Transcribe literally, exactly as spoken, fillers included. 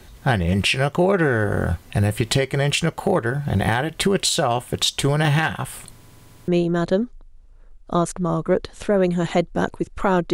an inch and a quarter. And if you take an inch and a quarter and add it to itself, it's two and a half. Me, madam? Asked Margaret, throwing her head back with proud